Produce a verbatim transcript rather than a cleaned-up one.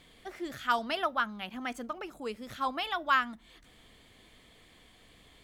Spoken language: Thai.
ก็คือเขาไม่ระวังไงทำไมฉันต้องไปคุยคือเขาไม่ระวัง